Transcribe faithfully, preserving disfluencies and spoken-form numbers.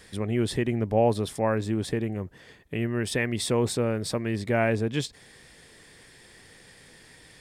When he was hitting the balls as far as he was hitting them. And you remember Sammy Sosa and some of these guys. I just